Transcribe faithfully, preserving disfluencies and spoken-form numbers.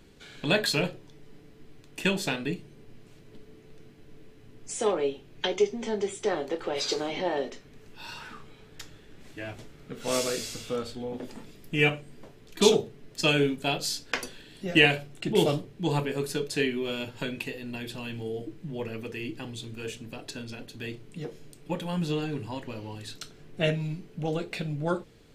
Alexa, kill Sandy. Sorry, I didn't understand the question I heard. Yeah. It violates the first law. Yep. Cool. So that's... Yeah, yeah good we'll, fun. We'll have it hooked up to uh, HomeKit in no time, or whatever the Amazon version of that turns out to be. Yep. What do Amazon own hardware-wise? Um, well, it can work